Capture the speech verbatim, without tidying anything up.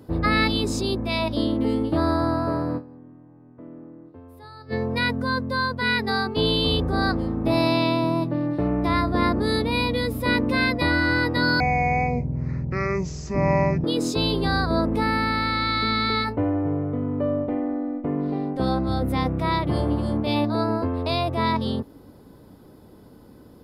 愛しているよ。そんな言葉飲み込んで戯れる魚の餌にしようか。遠ざかる夢を描いて